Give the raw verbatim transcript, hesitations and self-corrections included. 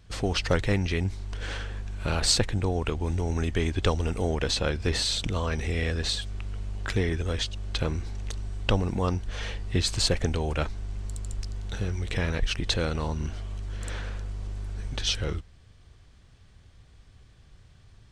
four-stroke engine, uh, second order will normally be the dominant order. So this line here, this clearly the most um, dominant one, is the second order, and we can actually turn on to show